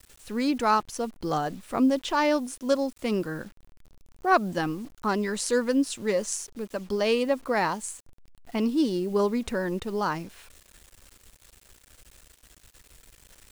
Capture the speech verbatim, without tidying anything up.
three drops of blood from the child's little finger. Rub them on your servant's wrists with a blade of grass, and he will return to life."